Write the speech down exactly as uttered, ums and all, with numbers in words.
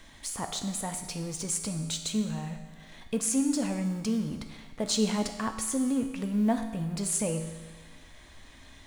Such necessity was distinct to her. It seemed to her, indeed, that she had absolutely nothing to say.